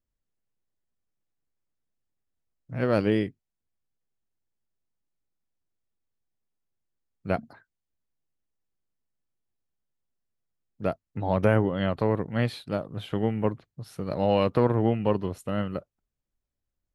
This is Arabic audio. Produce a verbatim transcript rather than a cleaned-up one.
عيب عليك. لا. لا، ما هو ده يعتبر ماشي، لا مش هجوم برضه، بس لا ما هو يعتبر هجوم برضه، بس تمام لا.